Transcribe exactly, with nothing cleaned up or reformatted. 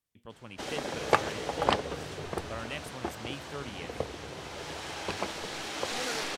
April twenty-fifth, but it's already full. But our next one is May thirtieth.